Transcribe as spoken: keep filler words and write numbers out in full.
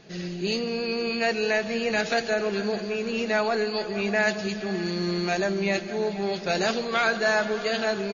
إن الذين فتنوا المؤمنين والمؤمنات ثم لم يتوبوا فلهم عذاب جهنم